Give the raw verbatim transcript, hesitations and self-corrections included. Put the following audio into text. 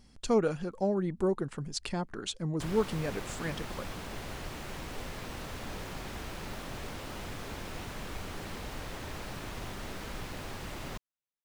Toda had already broken from his captors and was working at it frantically.